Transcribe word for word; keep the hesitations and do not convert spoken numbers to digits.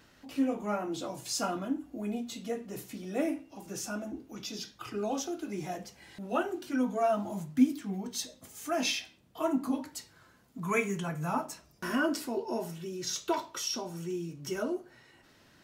kilograms of salmon, we need to get the fillet of the salmon, which is closer to the head, one kilogram of beetroots, fresh, uncooked, grated like that, a handful of the stalks of the dill,